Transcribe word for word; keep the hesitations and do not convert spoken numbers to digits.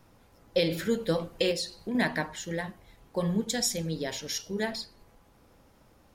El fruto es una cápsula con muchas semillas oscuras.